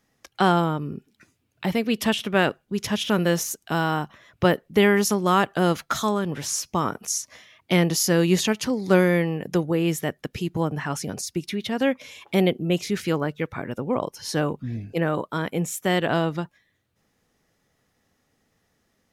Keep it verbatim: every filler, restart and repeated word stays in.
um, I think we touched about we touched on this, uh, but there's a lot of call and response. And so you start to learn the ways that the people in the Halcyon speak to each other, and it makes you feel like you're part of the world. So, mm. you know, uh, instead of